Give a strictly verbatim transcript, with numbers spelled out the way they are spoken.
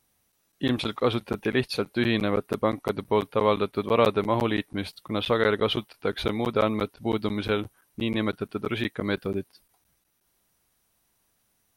Ilmselt kasutati lihtsalt ühinevate pankade poolt avaldatud varade mahuliitmist, kuna sageli kasutatakse muude andmete puudumisel nn rusikameetodit.